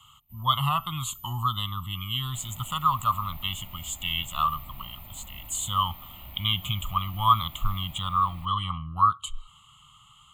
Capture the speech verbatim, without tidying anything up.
What happens over the intervening years is the federal government basically stays out of the way of the states. So in eighteen twenty-one, Attorney General William Wirt